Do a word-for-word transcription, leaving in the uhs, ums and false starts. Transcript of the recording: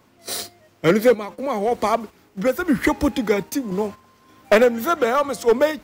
And if you are kuma hop up, better be sure Portugal team no. And then if you be able to make